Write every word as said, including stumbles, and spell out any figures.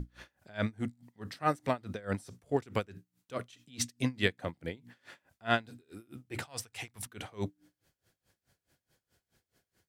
um, who were transplanted there and supported by the Dutch East India Company. And because the Cape of Good Hope